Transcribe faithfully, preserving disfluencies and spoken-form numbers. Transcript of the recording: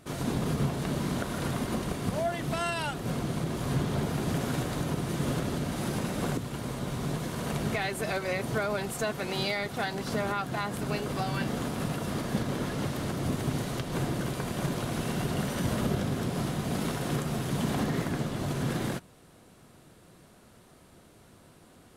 Guys over there throwing stuff in the air, trying to show how fast the wind's blowing.